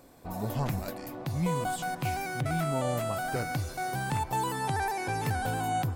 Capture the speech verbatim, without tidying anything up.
محمدی میوزیک میما مقدمی.